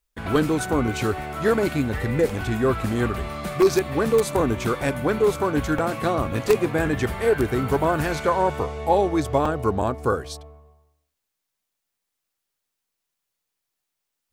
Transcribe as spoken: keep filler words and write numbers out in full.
Windows Furniture, you're making a commitment to your community. Visit Windows Furniture at windows furniture dot com and take advantage of everything Vermont has to offer. Always buy Vermont first.